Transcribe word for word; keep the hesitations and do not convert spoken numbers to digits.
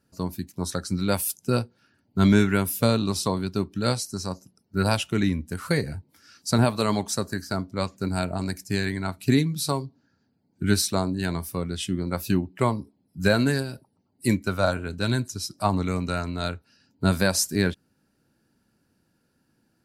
De fick någon slags löfte när muren föll och Sovjet upplöstes att det här skulle inte ske. Sen hävdar de också till exempel att den här annekteringen av Krim som Ryssland genomförde tjugohundrafjorton, den är inte värre, den är inte annorlunda än när, när väst er